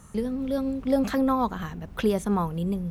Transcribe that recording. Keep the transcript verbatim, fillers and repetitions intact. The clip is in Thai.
เรื่องเรื่องเรื่องข้างนอกอะค่ะแบบเคลียร์สมองนิดนึง